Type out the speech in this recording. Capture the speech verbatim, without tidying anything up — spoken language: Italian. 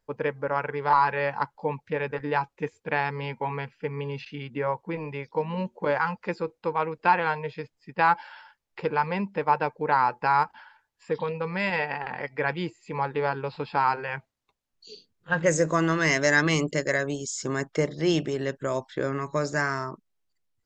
potrebbero arrivare a compiere degli atti estremi come il femminicidio. Quindi comunque anche sottovalutare la necessità che la mente vada curata, secondo me è gravissimo a livello sociale. Anche secondo me è veramente gravissimo, è terribile proprio, è una cosa